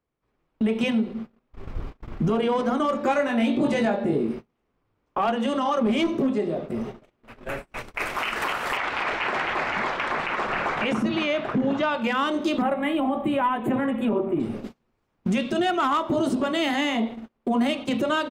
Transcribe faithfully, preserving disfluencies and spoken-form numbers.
लेकिन दुर्योधन और कर्ण नहीं पूजे जाते, अर्जुन और भीम पूजे जाते हैं। इसलिए पूजा ज्ञान की भर नहीं होती, आचरण की होती है। जितने महापुरुष बने हैं उन्हें कितना